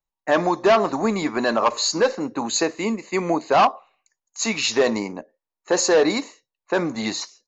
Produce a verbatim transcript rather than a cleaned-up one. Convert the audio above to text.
Amuda d win yebnan ɣef snat n tewsatin timuta d tigejdanin: tasarit, tamedyezt.